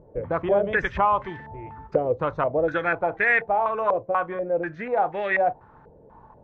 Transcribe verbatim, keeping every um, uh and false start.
Da finalmente quante... ciao a tutti. Ciao, ciao, ciao, buona giornata a te Paolo, a Fabio in regia, a voi a